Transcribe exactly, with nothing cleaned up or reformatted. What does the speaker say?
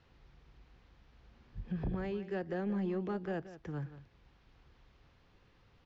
мои года мое богатство